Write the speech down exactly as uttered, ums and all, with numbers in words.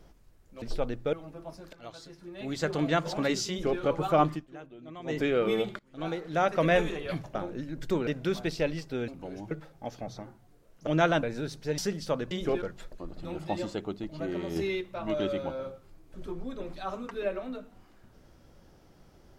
L'histoire des peuples. On peut penser Alors, oui, ça tombe bien parce qu'on a ici. On peut faire un petit tour de non, non, mais, euh... oui, oui. non, mais là, quand même, enfin, plutôt les deux spécialistes de peuples en France. Hein. On a l'un des spécialistes de l'histoire des peuples. Donc, Francis à côté qui on va est commencer par, mieux qualifié que moi. Euh, tout au bout, donc Arnaud Delalande.